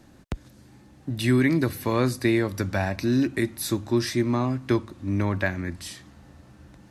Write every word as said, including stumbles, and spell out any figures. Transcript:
During the first day of the battle, "Itsukushima" took no damage.